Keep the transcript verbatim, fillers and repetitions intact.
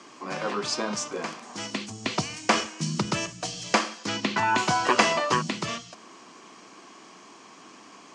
ever since then.